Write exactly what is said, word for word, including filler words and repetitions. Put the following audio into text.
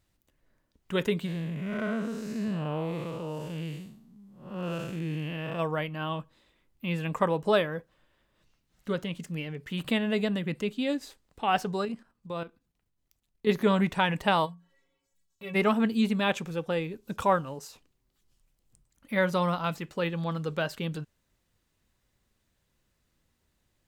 Do I think he... right now, and he's an incredible player. Do I think he's going to be an M V P candidate again? They could think he is? Possibly, but it's going to be time to tell. And they don't have an easy matchup as they play the Cardinals. Arizona obviously played in one of the best games of